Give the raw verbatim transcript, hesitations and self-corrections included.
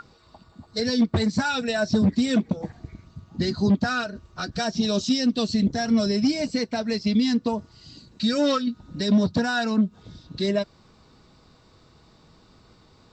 Era impensable hace un tiempo de juntar a casi doscientos internos de diez establecimientos que hoy demostraron que la